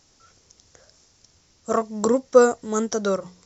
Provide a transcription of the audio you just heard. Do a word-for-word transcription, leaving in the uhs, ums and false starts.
рок группа мандатор